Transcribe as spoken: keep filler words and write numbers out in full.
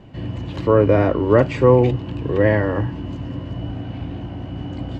for that retro rare.